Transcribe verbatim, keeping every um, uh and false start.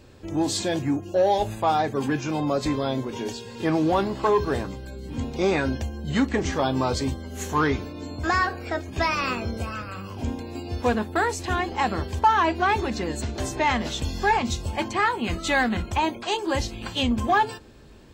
We'll send you all five original Muzzy languages in one program, and you can try Muzzy free. For the first time ever, five languages, Spanish, French, Italian, German, and English in one